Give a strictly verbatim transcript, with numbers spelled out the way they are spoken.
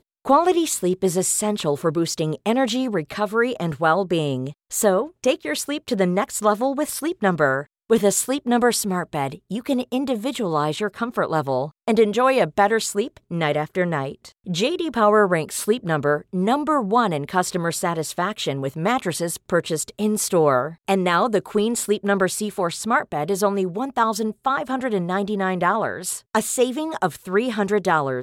Quality sleep is essential for boosting energy, recovery, and well-being. So, take your sleep to the next level with Sleep Number. With a Sleep Number smart bed, you can individualize your comfort level and enjoy a better sleep night after night. J D Power ranks Sleep Number number one in customer satisfaction with mattresses purchased in-store. And now the Queen Sleep Number C four smart bed is only one thousand five hundred ninety-nine dollars, a saving of three hundred dollars.